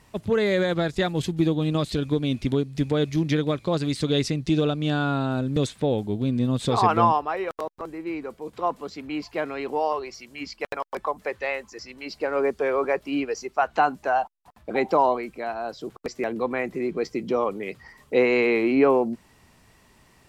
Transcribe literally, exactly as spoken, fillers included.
Oppure partiamo subito con i nostri argomenti? Vuoi, ti puoi aggiungere qualcosa visto che hai sentito la mia, il mio sfogo? Quindi non so no, se no, vuoi... ma io lo condivido. Purtroppo si mischiano i ruoli, si mischiano le competenze, si mischiano le prerogative, si fa tanta retorica su questi argomenti di questi giorni. E io